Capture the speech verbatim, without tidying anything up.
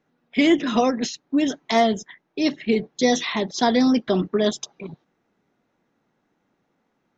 His heart squeezed as if his chest had suddenly compressed in.